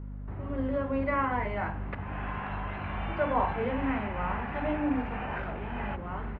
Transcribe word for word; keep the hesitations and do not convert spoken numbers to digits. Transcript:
มันเลือกไม่ได้อ่ะจะบอกเขายังไงวะถ้าไม่มีจะบอกเขายังไงวะ